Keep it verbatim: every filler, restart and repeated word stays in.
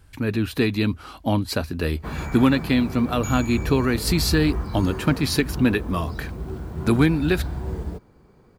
Meadow Stadium on Saturday. The winner came from Alhagi Torre Cisse on the twenty-sixth minute mark. The win lifted